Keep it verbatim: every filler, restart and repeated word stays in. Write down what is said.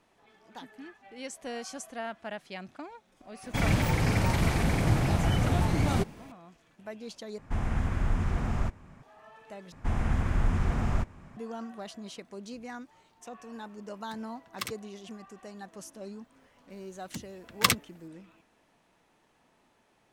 Tak. Mhm. Jest siostra parafianką? Ojcu dwadzieścia jeden. Także byłam, właśnie się podziwiam, co tu nabudowano, a kiedyś żeśmy tutaj na postoju y, zawsze łąki były.